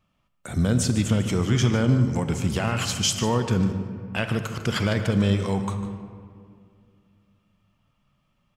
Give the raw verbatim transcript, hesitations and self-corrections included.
En mensen die vanuit Jeruzalem worden verjaagd, verstrooid en eigenlijk tegelijk daarmee ook